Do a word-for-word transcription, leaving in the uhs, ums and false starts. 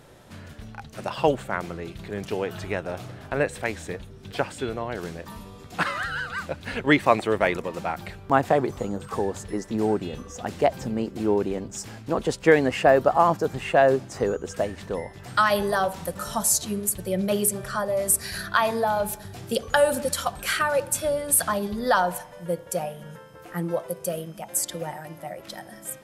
the whole family can enjoy it together. And let's face it, Justin and I are in it. Refunds are available at the back. My favourite thing, of course, is the audience. I get to meet the audience, not just during the show, but after the show too, at the stage door. I love the costumes with the amazing colours. I love the over-the-top characters. I love the Dame and what the Dame gets to wear. I'm very jealous.